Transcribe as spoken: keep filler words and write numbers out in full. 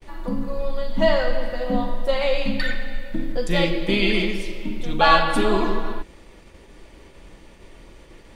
They won't take it. They'll take these two by two.